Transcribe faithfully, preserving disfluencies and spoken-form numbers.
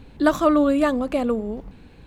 แล้วเขารู้หรือยังว่าแกรู้